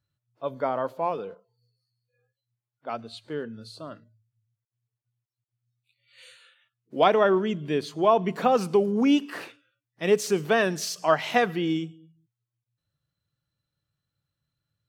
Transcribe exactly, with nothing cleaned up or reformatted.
of God our Father, God the Spirit and the Son. Why do I read this? Well, because the week and its events are heavy